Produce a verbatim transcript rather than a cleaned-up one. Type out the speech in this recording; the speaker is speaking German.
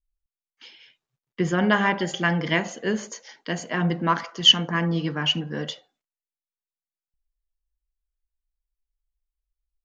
Besonderheit des Langres ist, dass er mit Marc de Champagne gewaschen wird.